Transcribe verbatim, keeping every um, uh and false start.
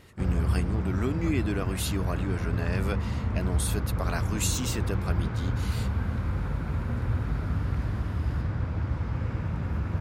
Une réunion de l'ONU et de la Russie aura lieu à Genève. Annonce faite par la Russie cet après-midi.